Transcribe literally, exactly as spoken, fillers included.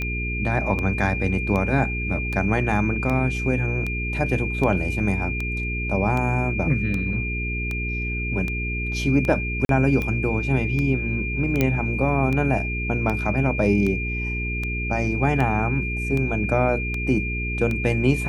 ได้ออกกำลังกายไปในตัวด้วยแบบการว่ายน้ำมันก็ช่วยทั้งแทบจะทุกส่วนเลยใช่ไหมครับแต่ว่าแบบอือหือเหมือนชีวิตแบบเวลาเราอยู่คอนโดใช่ไหมพี่มันไม่มีอะไรทำก็นั่นแหละมันบังคับให้เราไปไปว่ายน้ำซึ่งมันก็ติดจนเป็นนิสัย